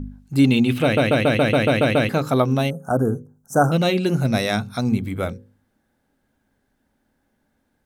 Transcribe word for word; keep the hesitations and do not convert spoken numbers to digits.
दिनैनिफ्राय रैखा खालामनाय आरो जाहोनाय लोंहोनाया आंनि बिबान।